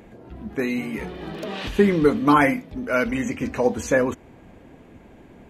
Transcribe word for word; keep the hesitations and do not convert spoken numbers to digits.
The theme of my uh, music is called The Sails.